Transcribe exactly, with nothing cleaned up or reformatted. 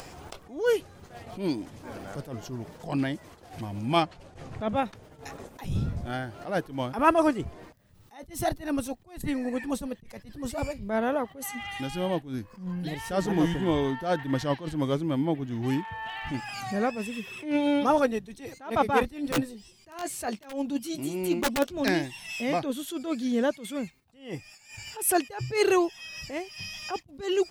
Oui. Hmm. Fata le solo connaît maman. Papa. Ah, ala tu moi. Ama makoji. Ati certain mo so kwesi ngugu mo so metikati mo so abai. Barala kwesi. Nasi mama kozi. Sasa mo yuko ta di masha korso magazu mama koji hui. Ela pasiki. Mama koji tu che. Papa. Ta salta on doji ti baba tout monde. Eh to susu dogi là to so. Ah salta perro. Eh? A poubelle